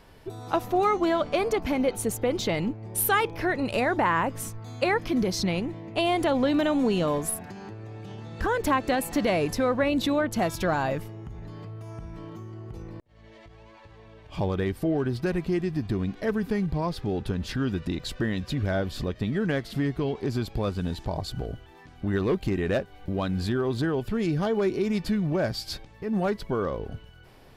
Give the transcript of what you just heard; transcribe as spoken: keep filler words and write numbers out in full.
a four-wheel independent suspension, side curtain airbags, air conditioning, and aluminum wheels. Contact us today to arrange your test drive. Holiday Ford is dedicated to doing everything possible to ensure that the experience you have selecting your next vehicle is as pleasant as possible. We are located at one thousand three Highway eighty-two West in Whitesboro.